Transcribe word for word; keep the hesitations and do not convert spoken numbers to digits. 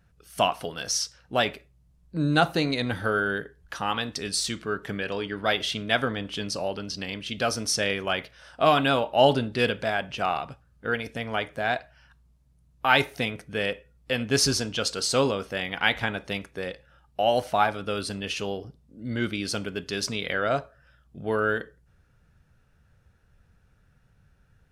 thoughtfulness. Like, nothing in her comment is super committal. You're right. She never mentions Alden's name. She doesn't say like, oh no, Alden did a bad job or anything like that. I think that, and this isn't just a Solo thing, I kind of think that all five of those initial movies under the Disney era were